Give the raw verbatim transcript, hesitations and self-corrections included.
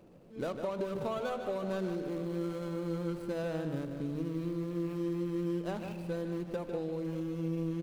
لقد خلقنا الإنسان في أحسن تقويم